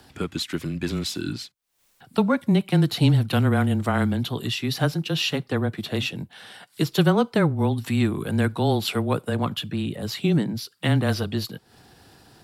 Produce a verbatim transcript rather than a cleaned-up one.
purpose-driven businesses. The work Nick and the team have done around environmental issues hasn't just shaped their reputation. It's developed their worldview and their goals for what they want to be as humans and as a business.